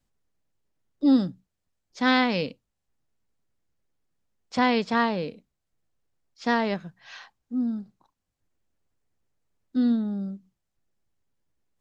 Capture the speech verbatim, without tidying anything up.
อืมใช่ใช่ใช่ใช่ค่ะอืมอืม